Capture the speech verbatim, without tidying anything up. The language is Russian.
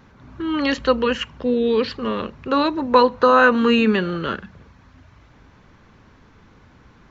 Мне с тобой скучно. Давай поболтаем именно.